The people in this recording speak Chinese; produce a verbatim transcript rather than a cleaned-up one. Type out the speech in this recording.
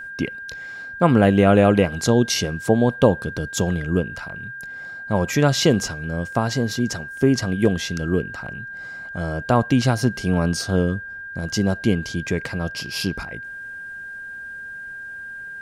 点。那我们来聊聊两周前 Formal Dog 的周年论坛。那我去到现场呢，发现是一场非常用心的论坛。呃，到地下室停完车，那进到电梯就会看到指示牌。